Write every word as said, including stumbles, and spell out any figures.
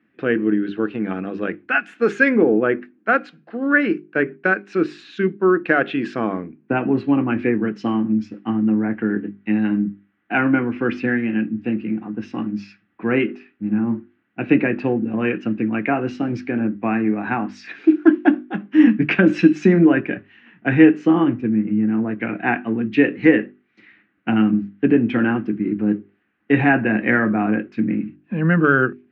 played what he was working on, I was like, that's the single. Like, that's great. Like, that's a super catchy song. That was one of my favorite songs on the record. And I remember first hearing it and thinking, oh, this song's great, you know? I think I told Elliot something like, oh, this song's going to buy you a house. Because it seemed like a, a hit song to me, you know, like a, a legit hit. Um, it didn't turn out to be, but it had that air about it to me. I remember